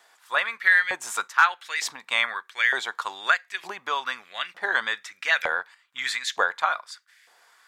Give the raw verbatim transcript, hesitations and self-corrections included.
Flaming Pyramids is a tile placement game where players are collectively building one pyramid together using square tiles.